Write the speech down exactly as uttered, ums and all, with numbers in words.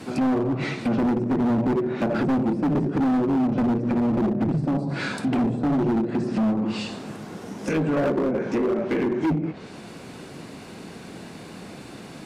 n'ont jamais expérimenté la présence du Saint-Esprit dans leur vie, n'ont jamais expérimenté la puissance du sang de Jésus-Christ dans leur vie. C'est le droit de la terre,